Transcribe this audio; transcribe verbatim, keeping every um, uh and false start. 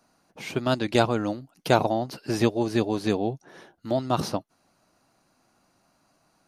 Chemin de Garrelon, quarante, zéro zéro zéro Mont-de-Marsan